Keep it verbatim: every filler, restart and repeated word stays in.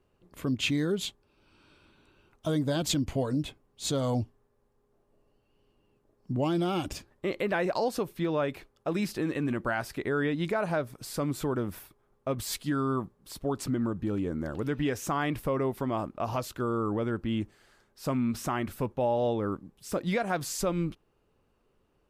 from Cheers. I think that's important. So why not? And, and I also feel like, at least in, in the Nebraska area, you got to have some sort of obscure sports memorabilia in there, whether it be a signed photo from a, a Husker or whether it be some signed football, or so, you got to have some